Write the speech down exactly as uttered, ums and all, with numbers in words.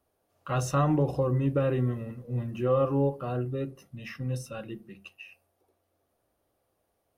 قسم بخور میبریممون اونجا رو قلبت نشون صلیب بکش